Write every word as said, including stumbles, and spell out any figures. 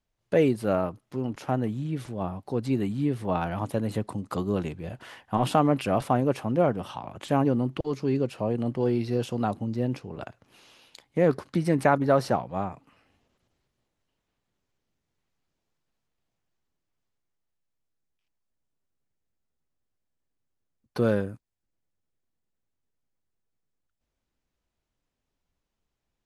被子啊，不用穿的衣服啊，过季的衣服啊，然后在那些空格格里边，然后上面只要放一个床垫儿就好了，这样就能多出一个床，又能多一些收纳空间出来。因为毕竟家比较小嘛。对，